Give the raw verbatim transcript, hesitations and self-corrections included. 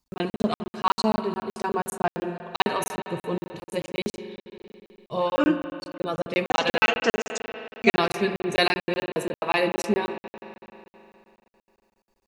Mein Hund hat auch einen Kater, den habe ich damals beim Reitaustritt gefunden, tatsächlich. Und genau, seitdem war der. Genau, ich bin sehr lange geritten, also mittlerweile nicht mehr.